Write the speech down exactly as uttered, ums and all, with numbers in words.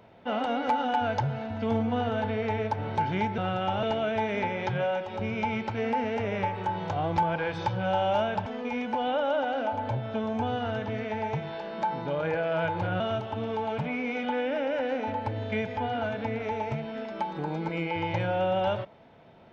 তোমারে হৃদয়ে রাখিতে আমার সাকিবা তোমারে দয়া না করিলে কে পারে তুমি